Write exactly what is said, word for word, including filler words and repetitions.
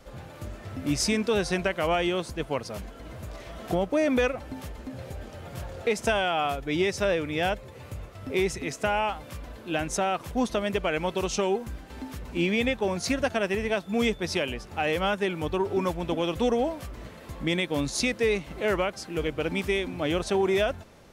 y ciento sesenta caballos de fuerza. Como pueden ver, esta belleza de unidad es, está lanzada justamente para el Motor Show y viene con ciertas características muy especiales. Además del motor uno punto cuatro turbo, viene con siete airbags, lo que permite mayor seguridad.